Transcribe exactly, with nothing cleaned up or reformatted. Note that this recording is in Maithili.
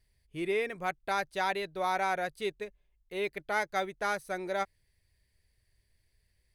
हिरेन भट्टाचार्य द्वारा रचित एकटा कविता सङ्ग्रह।